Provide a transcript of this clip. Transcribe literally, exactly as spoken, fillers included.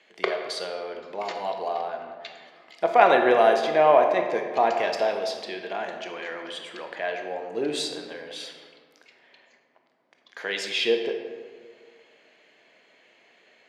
the episode, and blah, blah, blah. And I finally realized, you know, I think the podcast I listen to that I enjoy are always just real casual and loose, and there's crazy shit that